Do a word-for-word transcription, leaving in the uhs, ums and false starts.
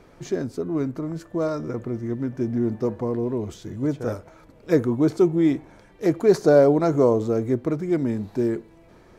Scienza, lui entra in squadra, praticamente diventa Paolo Rossi. Questa, certo. Ecco, questo qui, e questa è una cosa che praticamente